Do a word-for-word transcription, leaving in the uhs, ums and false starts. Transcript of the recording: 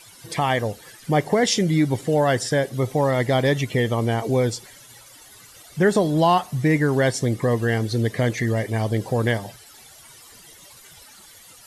title. My question to you before I said before I got educated on that was, there's a lot bigger wrestling programs in the country right now than Cornell.